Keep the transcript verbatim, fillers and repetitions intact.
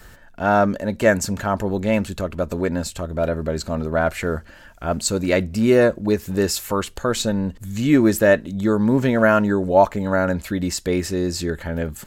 Um, and again, some comparable games. We talked about The Witness, we talked about Everybody's Gone to the Rapture. Um, so the idea with this first-person view is that you're moving around, you're walking around in three D spaces, you're kind of